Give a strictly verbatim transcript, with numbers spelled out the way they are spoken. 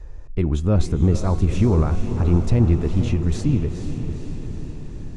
It was thus that Miss Altifiorla had intended that he should receive it.